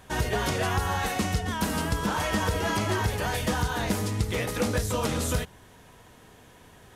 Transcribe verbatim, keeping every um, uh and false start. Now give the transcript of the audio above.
Que trompezó y un sueño.